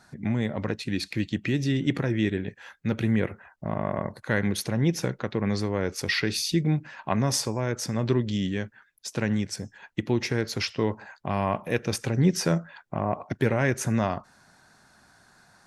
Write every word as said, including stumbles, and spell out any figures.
Мы обратились к Википедии и проверили, например, какая-нибудь страница, которая называется шесть сигм, она ссылается на другие страницы. И получается, что эта страница опирается на